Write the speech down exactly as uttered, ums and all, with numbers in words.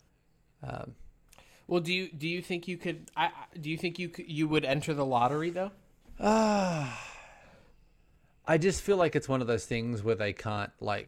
Um, well, do you do you think you could? I, do you think you could, you would enter the lottery though? Ah, uh, I just feel like it's one of those things where they can't like